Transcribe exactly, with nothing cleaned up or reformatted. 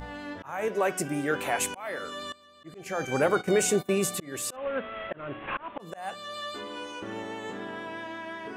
I'd like to be your cash buyer. You can charge whatever commission fees to your seller, and on top of that,